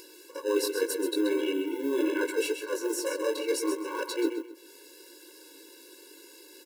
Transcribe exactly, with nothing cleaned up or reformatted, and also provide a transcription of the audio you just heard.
The Holy Spirit seems doing in you and in our church's presence, so I'd like to hear some of that too.